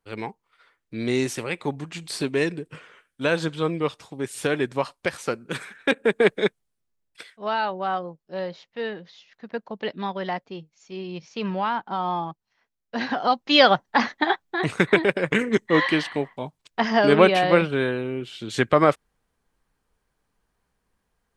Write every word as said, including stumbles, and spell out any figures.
vraiment. Mais c'est vrai qu'au bout d'une semaine, là, j'ai besoin de me retrouver seul et de voir personne. Waouh, waouh. Euh, je peux, je peux complètement relater. C'est, c'est moi en, en pire. Ok, je comprends. Ah Mais moi, oui, tu vois, euh, j'ai j'ai pas ma